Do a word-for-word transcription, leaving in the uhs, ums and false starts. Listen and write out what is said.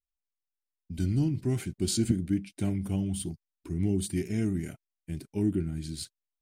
The non-profit Pacific Beach Town Council promotes the area and organizes